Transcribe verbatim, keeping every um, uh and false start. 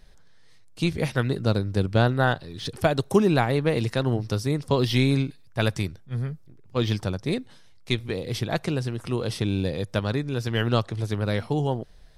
كيف احنا بنقدر ندير بالنا. فقدوا كل اللعيبه اللي كانوا ممتازين فوق جيل ثلاثين فوق جيل ثلاثين. كيف ايش الاكل لازم ياكلوه، ايش التمارين اللي لازم يعملوها، كيف لازم يريحوهم.